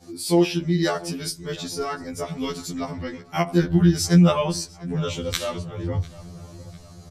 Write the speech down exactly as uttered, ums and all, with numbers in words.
Social Media Aktivist, möchte ich sagen, in Sachen Leute zum Lachen bringen. Abdel Budi ist in der Haus. Wunderschön, dass du da bist, mein Lieber.